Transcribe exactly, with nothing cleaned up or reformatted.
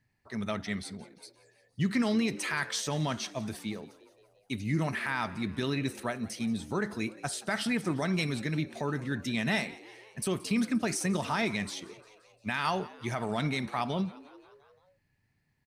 without Jameson Williams. You can only attack so much of the field if you don't have the ability to threaten teams vertically, especially if the run game is going to be part of your D N A. And so if teams can play single high against you, now you have a run game problem.